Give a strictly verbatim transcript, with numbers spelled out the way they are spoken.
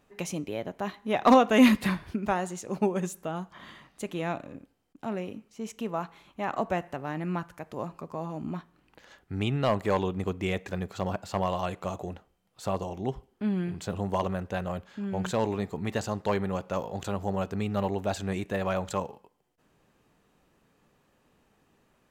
käsin dietata ja ootan, että pääsis uudestaan. Sekin oli siis kiva ja opettavainen matka tuo koko homma. Minna onkin ollut niinku dieettinä niinku sama, samalla aikaa kuin sä oot ollut, mm. sun valmentaja noin. Mm. Onko se ollut, niinku, miten se on toiminut, että onko se huomannut, että Minna on ollut väsynyt itse vai onko se